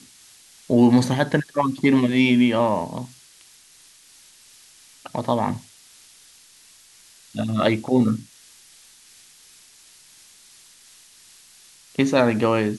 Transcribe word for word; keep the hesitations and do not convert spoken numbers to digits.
ومسرحيات تانية طبعا كتير، ما دي دي اه اه اه طبعا. آه، أيقونة. كيس عن الجواز.